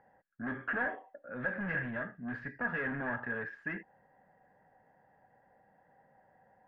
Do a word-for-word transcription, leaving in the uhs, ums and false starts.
Le clan wagnérien ne s'est pas réellement intéressé